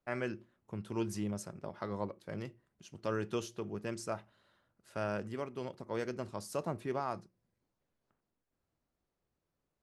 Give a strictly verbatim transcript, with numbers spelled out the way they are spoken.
اعمل كنترول زي مثلا لو حاجة غلط، فاهمني؟ مش مضطر تشطب وتمسح. فدي برضو نقطة قوية جدا، خاصة في بعض.